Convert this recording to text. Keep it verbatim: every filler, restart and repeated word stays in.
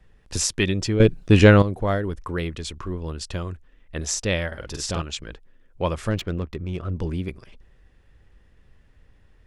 To spit into it, the general inquired with grave disapproval in his tone and a stare of astonishment, while the Frenchman looked at me unbelievingly.